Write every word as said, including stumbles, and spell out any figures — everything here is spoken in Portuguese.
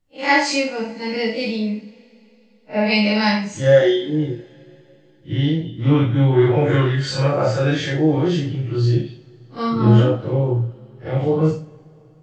e ativa na bilheteria pra vender mais. E aí, e, e o, do, eu comprei o livro semana passada, ele chegou hoje, inclusive. Uhum. Eu já tô, é um pouco